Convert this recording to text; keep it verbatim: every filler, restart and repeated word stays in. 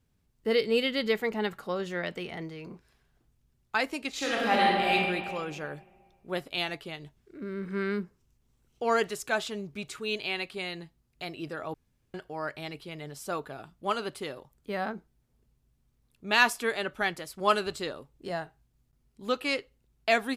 That it needed a different kind of closure at the ending. I think it should have had an angry closure with Anakin. Mm-hmm. Or a discussion between Anakin and either Obi-Wan or Anakin and Ahsoka. One of the two. Yeah. Master and apprentice. One of the two. Yeah. Look at everything